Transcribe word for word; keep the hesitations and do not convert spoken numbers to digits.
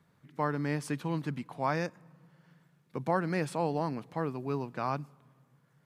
Bartimaeus. They told him to be quiet. But Bartimaeus all along was part of the will of God.